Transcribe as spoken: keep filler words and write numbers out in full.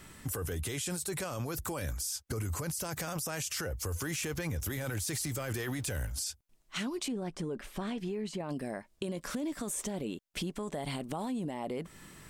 for vacations to come with Quince. Go to quince.com slash trip for free shipping and three sixty-five day returns. How would you like to look five years younger? In a clinical study, people that had volume added